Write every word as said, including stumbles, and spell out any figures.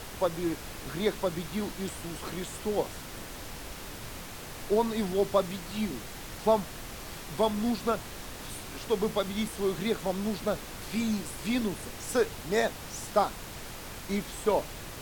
грех победил Иисус Христос. Он его победил. Вам, вам нужно, чтобы победить свой грех, вам нужно сдвинуться с места. И все.